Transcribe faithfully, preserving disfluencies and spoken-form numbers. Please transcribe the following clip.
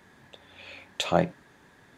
Type